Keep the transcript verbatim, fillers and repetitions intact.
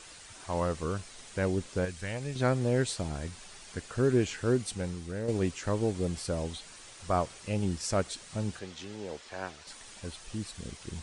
However, that with the advantage on their side, the Kurdish herdsmen rarely troubled themselves about any such uncongenial task as peacemaking.